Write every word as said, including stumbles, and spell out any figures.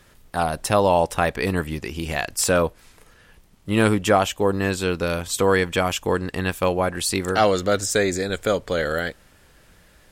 uh, tell-all type interview that he had. So, you know who Josh Gordon is, or the story of Josh Gordon, N F L wide receiver? I was about to say he's an N F L player, right?